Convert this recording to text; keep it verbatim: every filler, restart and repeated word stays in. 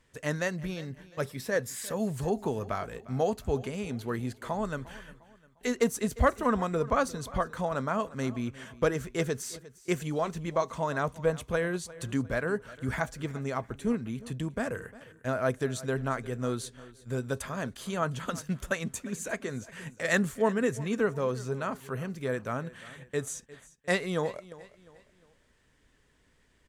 And then being, like you said, so vocal about it. Multiple games where he's calling them. It's it's part throwing him under the bus and it's part calling him out maybe. But if, if it's if you want it to be about calling out the bench players to do better, you have to give them the opportunity to do better. And like they're just they're not getting those the, the time. Keon Johnson playing two seconds and four minutes. Neither of those is enough for him to get it done. It's and you know